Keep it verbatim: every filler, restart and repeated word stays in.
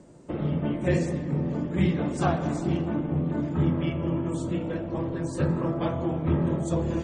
Grida, sei es nie, die Bibel, du stieg, der Gott, den Zentrum, Bakum, mit uns auf